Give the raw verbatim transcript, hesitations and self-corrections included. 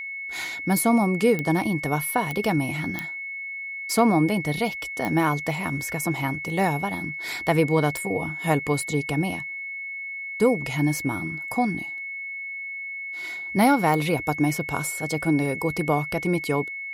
Men som om gudarna inte var färdiga med henne. Som om det inte räckte med allt det hemska som hänt i Lövaren, där vi båda två höll på att stryka med, dog hennes man, Conny. När jag väl repat mig så pass att jag kunde gå tillbaka till mitt jobb